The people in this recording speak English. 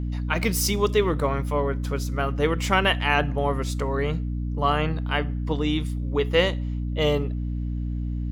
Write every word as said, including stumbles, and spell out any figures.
I could see what they were going for with Twisted Metal. They were trying to add more of a storyline, I believe, with it, and